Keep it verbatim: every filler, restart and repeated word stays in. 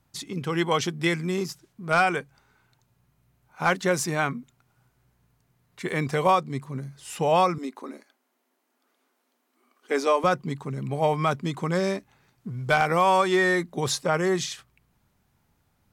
اینطوری باشه دل نیست. بله، هر کسی هم که انتقاد میکنه، سوال میکنه، قضاوت میکنه، مقاومت میکنه، برای گسترش